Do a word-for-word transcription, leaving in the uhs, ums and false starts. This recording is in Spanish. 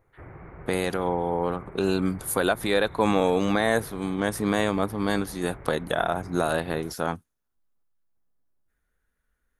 Pero el- fue la fiebre como un mes, un mes y medio más o menos, y después ya la dejé de usar.